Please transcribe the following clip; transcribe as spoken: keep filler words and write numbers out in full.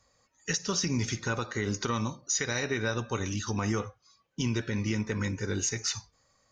Esto significaba que el trono será heredado por el hijo mayor, independientemente del sexo.